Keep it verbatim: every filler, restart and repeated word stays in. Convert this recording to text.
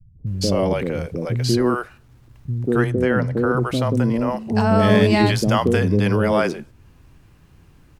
So like a like a sewer grate there in the curb or something, you know, oh, and yeah. you just dumped it and didn't realize it.